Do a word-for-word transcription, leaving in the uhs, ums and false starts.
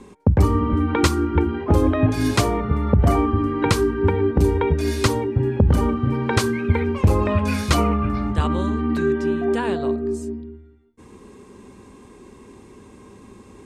Double Duty Dialogues.